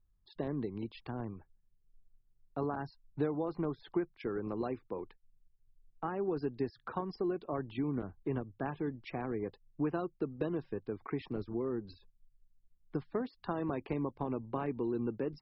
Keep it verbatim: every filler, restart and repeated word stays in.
standing each time. Alas, there was no scripture in the lifeboat. I was a disconsolate Arjuna in a battered chariot, without the benefit of Krishna's words. The first time I came upon a Bible in the bedside